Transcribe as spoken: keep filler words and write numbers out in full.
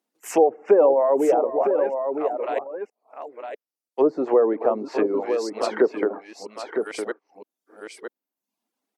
fulfill, or are we out of life? Or are we out of life? Well, this is where we come to Scripture. Scripture.